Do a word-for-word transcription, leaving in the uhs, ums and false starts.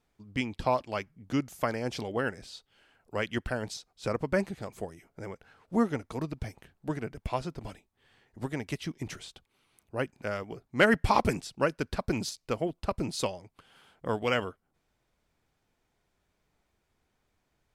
being taught like good financial awareness, right? Your parents set up a bank account for you. And they went, we're going to go to the bank. We're going to deposit the money. We're going to get you interest, right? Uh, Mary Poppins, right? The Tuppence, the whole Tuppence song or whatever.